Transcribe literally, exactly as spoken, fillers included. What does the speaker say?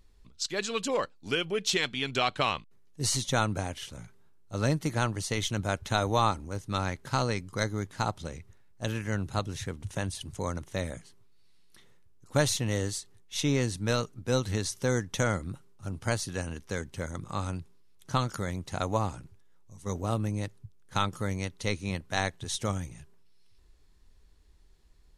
Schedule a tour. live with champion dot com. This is John Batchelor. A lengthy conversation about Taiwan with my colleague Gregory Copley, editor and publisher of Defense and Foreign Affairs. The question is, Xi has mil- built his third term, unprecedented third term, on conquering Taiwan, overwhelming it, conquering it, taking it back, destroying it.